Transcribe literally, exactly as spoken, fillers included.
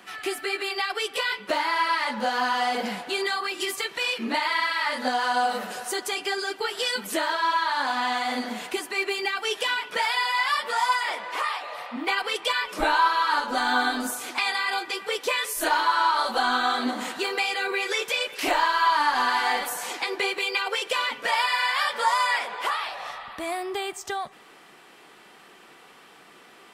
Cause baby, now we got bad blood. You know it used to be mad love. So take a look what you've done. Cause baby, now we got bad blood. Hey! Now we got problems, and I don't think we can solve them. You made a really deep cut, and baby, now we got bad blood. Hey! Band-Aids don't